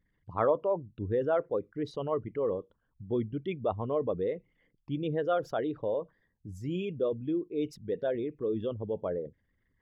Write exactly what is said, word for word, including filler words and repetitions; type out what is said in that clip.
ভাৰতক দুহেজাৰ পঁয়ত্ৰিশ চনৰ ভিতৰত বৈদ্যুতিক বাহনৰ বাবে তিনি হাজাৰ চাৰিশ জি ডব্লিউ এইচ বেটাৰীৰ প্ৰয়োজন হ'ব পাৰে।